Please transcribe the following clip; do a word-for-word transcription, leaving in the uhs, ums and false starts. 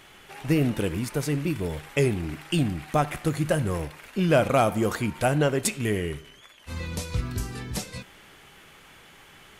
de entrevistas en vivo en Impacto Gitano, la radio gitana de Chile.